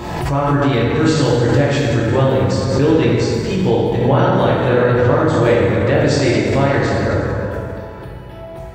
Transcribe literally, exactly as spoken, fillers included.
Property and personal protection for dwellings, buildings, people, and wildlife that are in harm's way when devastating fires occur.